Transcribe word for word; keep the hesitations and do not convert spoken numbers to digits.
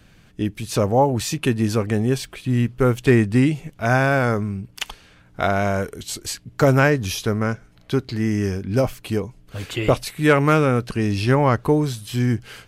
Et puis de savoir aussi qu'il y a des organismes qui peuvent t'aider à, à connaître justement toutes les l'offre qu'il y a. Okay. Particulièrement dans notre région, à cause du